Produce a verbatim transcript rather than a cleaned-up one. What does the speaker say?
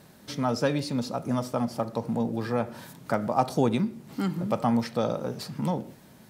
Зависимость от иностранных сортов мы уже как бы отходим, угу. потому что, ну,